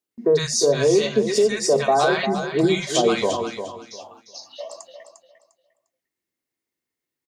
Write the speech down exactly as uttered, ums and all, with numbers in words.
des Verhältnisses der beiden Briefschreiber.